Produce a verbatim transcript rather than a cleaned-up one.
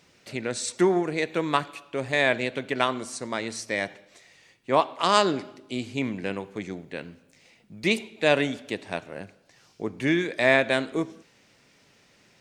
till storhet och makt och härlighet och glans och majestät. Ja, allt i himlen och på jorden. Ditt är riket, Herre, och du är den upp